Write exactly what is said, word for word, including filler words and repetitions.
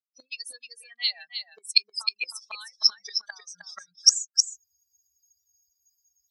It's a millionaire. His income is five hundred thousand francs.